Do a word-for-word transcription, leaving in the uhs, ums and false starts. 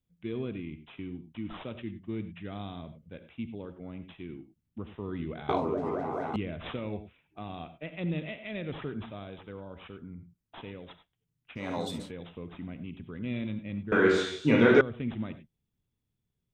ability to do such a good job that people are going to refer you out. Yeah. So, uh, and then, and at a certain size, there are certain sales channels and sales folks you might need to bring in, and, and various, you know, there, there are things you might